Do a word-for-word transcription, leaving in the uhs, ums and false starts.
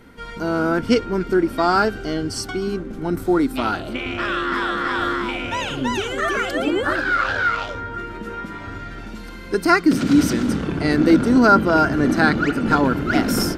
Uh, hit one thirty-five and speed one forty-five. The attack is decent, and they do have uh, an attack with the power of S.